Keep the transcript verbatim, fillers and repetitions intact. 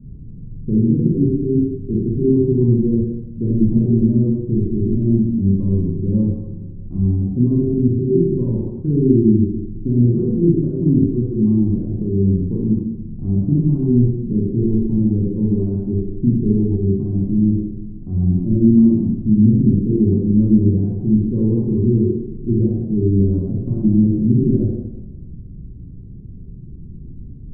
So you just hit the escape, if the table keyboard exists, then you type in your notes, hit escape again, and it's all good to go. Uh, some other things here, this is all pretty standard. Right here, cite someone that's first in line is actually really important. Uh, sometimes the tables kind of get overlapped if two tables are simultaneous, um, and then you might be missing a table, but you know you have action. So what you'll do is actually uh, assign this, and this is actually